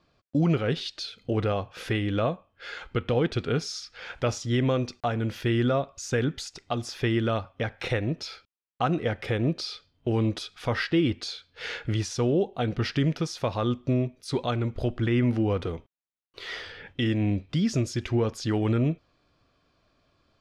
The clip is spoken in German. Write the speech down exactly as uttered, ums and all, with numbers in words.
Unrecht oder Fehler bedeutet es, dass jemand einen Fehler selbst als Fehler erkennt, anerkennt und versteht, wieso ein bestimmtes Verhalten zu einem Problem wurde. In diesen Situationen